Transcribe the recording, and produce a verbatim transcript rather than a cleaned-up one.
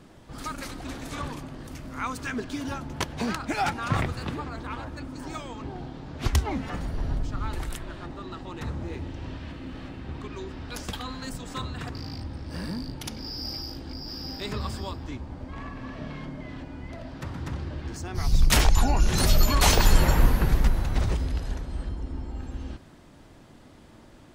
مرة بالتلفزيون. عاوز تعمل كده؟ لا أنا عاوز أتفرج على التلفزيون. مش عارف إحنا هنضلنا هون قد إيه. كله بس خلص وصلح. إيه الأصوات دي؟ أنت سامع الصوت؟